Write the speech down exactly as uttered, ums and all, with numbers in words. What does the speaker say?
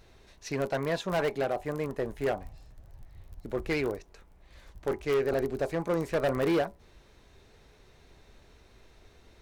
sino también es una declaración de intenciones. ¿Y por qué digo esto? Porque de la Diputación Provincial de Almería